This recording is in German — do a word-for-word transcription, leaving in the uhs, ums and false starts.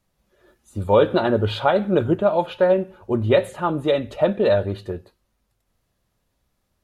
Sie wollten eine bescheidene Hütte aufstellen, und jetzt haben Sie einen Tempel errichtet!